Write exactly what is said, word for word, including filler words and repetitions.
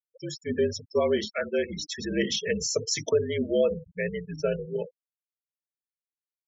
two students flourished under his tutelage and subsequently won many design awards.